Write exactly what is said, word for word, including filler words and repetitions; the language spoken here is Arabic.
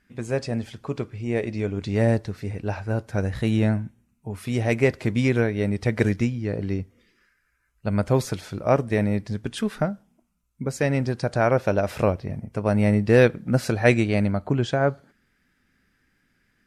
بالذات يعني في الكتب هي ايديولوجيات وفي لحظات تاريخية وفي حاجات كبيرة يعني تجريدية اللي لما توصل في الأرض يعني بتشوفها، بس يعني أنت تتعرف على أفراد. يعني طبعا يعني ده نفس الحاجة يعني مع كل شعب